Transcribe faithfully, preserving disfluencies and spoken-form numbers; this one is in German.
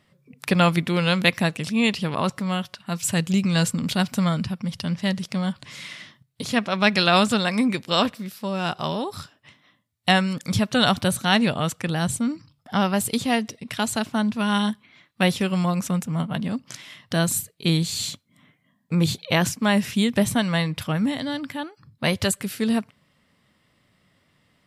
genau wie du, ne, Wecker hat geklingelt, ich habe ausgemacht, habe es halt liegen lassen im Schlafzimmer und habe mich dann fertig gemacht. Ich habe aber genauso lange gebraucht wie vorher auch. Ähm, ich habe dann auch das Radio ausgelassen. Aber was ich halt krasser fand war, weil ich höre morgens sonst immer Radio, dass ich mich erstmal viel besser an meine Träume erinnern kann, weil ich das Gefühl habe,